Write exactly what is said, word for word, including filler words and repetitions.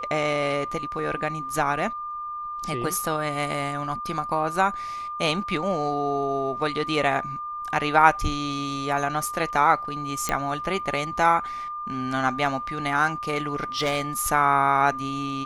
e te li puoi organizzare. E Sì. questo è un'ottima cosa. E in più, voglio dire, arrivati alla nostra età, quindi siamo oltre i trenta, mh, non abbiamo più neanche l'urgenza di